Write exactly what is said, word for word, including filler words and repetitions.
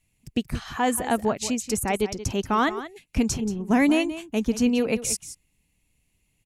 because of what she's decided to take on, continue learning and continue ex-